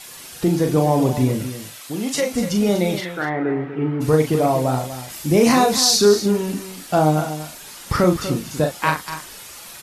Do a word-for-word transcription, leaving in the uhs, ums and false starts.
things that go on with D N A. When you take the D N A strand and, and you break it all out, they have certain uh, proteins that act